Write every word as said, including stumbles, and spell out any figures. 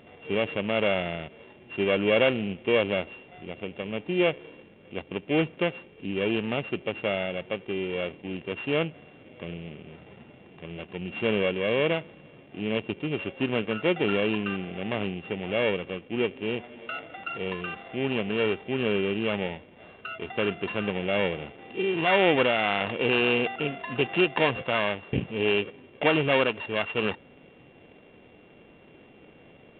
se va a llamar a, se evaluarán todas las, las alternativas, las propuestas, y de ahí en más se pasa a la parte de adjudicación con, con la comisión evaluadora, y una vez que estudia se firma el contrato y ahí nomás iniciamos la obra. Calculo que en junio, a mediados de junio deberíamos estar empezando con la obra. La obra, eh, ¿de qué consta? Eh, ¿Cuál es la obra que se va a hacer?